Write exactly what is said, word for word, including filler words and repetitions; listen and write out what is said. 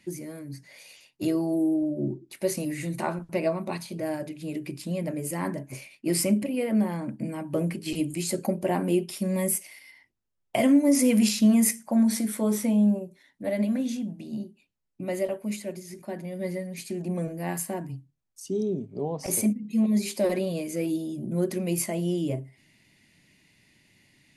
doze anos, eu, tipo assim, eu juntava, pegava uma parte da, do dinheiro que eu tinha, da mesada, e eu sempre ia na, na banca de revista comprar meio que umas. Eram umas revistinhas como se fossem. Não era nem mais gibi, mas era com histórias em quadrinhos, mas era no estilo de mangá, sabe? Sim, Aí nossa. sempre tinha umas historinhas, aí no outro mês saía.